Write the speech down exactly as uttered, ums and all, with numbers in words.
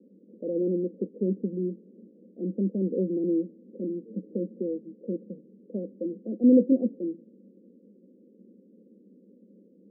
but I want to mix it creatively, and sometimes old money can be persuasive, creative thoughts, and I mean, it's an option.